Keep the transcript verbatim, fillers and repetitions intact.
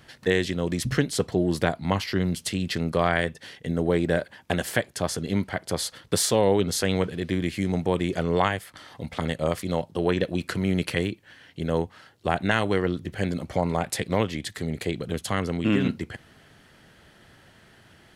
There's, you know, these principles that mushrooms teach and guide in the way that and affect us and impact us. The sorrow in the same way that they do the human body and life on planet Earth. You know, the way that we communicate. You know, like now we're dependent upon like technology to communicate, but there's times when we mm. didn't depend.